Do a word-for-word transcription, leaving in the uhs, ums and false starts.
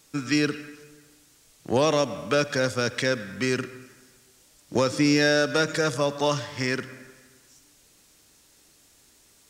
فانذر وربك فكبر وثيابك فطهر